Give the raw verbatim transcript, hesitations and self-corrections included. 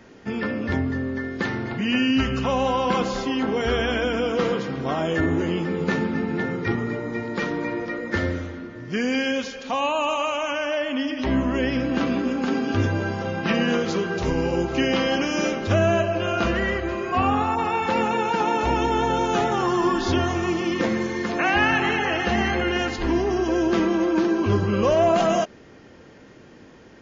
Because she wears my ring, this tiny ring is a token of tender emotion, an endless pool of love.